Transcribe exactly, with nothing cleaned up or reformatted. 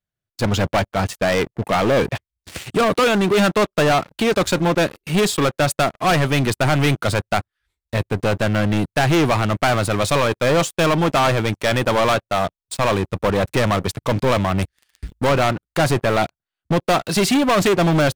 semmoiseen paikkaan, että sitä ei kukaan löydä. Joo, toi on niinku ihan totta, ja kiitokset muuten Hissulle tästä aihevinkistä. Hän vinkkasi, että, että tuota, noin, niin, tämä hiivahan on päivänselvä salaliitto, ja jos teillä on muita aihevinkkejä, niitä voi laittaa salaliittopodia at gmail piste com tulemaan, niin voidaan käsitellä. Mutta siis hiiva on siitä mun mielestä